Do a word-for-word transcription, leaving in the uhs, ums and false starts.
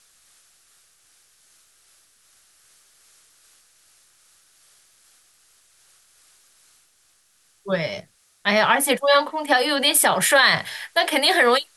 对，哎呀，而且中央空调又有点小帅，那肯定很容易